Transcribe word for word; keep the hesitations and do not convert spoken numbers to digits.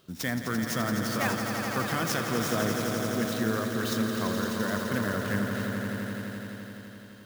Sanford and Son and stuff. Yeah. Her concept was like, if you're a person of color, if you're African American,